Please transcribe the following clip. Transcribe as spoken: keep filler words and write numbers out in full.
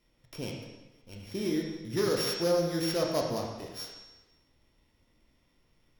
ten. And here, you're swelling yourself up like this.